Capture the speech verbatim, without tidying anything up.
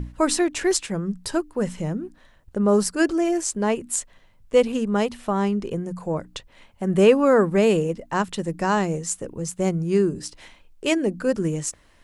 For Sir Tristram took with him the most goodliest knights that he might find in the court, and they were arrayed after the guise that was then used, in the goodliest.